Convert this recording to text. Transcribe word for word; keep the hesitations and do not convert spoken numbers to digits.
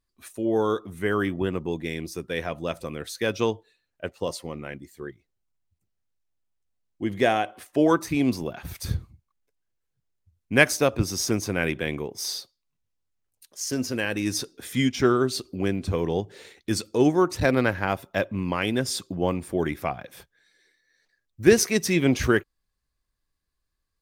four very winnable games that they have left on their schedule at plus one ninety-three. We've got four teams left. Next up is the Cincinnati Bengals. Cincinnati's futures win total is over ten and a half at minus one forty-five. This gets even tricky